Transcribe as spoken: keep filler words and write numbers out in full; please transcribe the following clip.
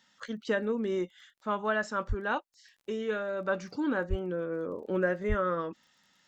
pris le piano, mais enfin voilà, c'est un peu là. Et euh, bah du coup, on avait une, euh, on avait un,